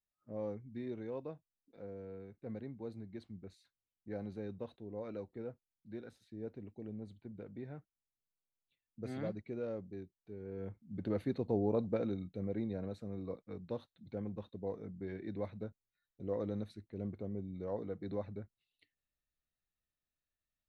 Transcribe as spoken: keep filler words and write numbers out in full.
اه دي رياضة، آه تمارين بوزن الجسم بس، يعني زي الضغط والعقلة وكده. دي الأساسيات اللي كل الناس بتبدأ بيها. بس امم. بعد كده بت بتبقى فيه تطورات بقى للتمارين. يعني مثلا ال- الضغط بتعمل ضغط بع- بإيد واحدة. العقلة نفس الكلام، بتعمل عقلة بإيد واحدة.